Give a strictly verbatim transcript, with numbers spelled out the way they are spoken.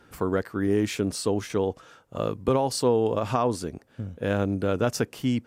for recreation, social, uh, but also uh, housing. Hmm. And uh, that's a key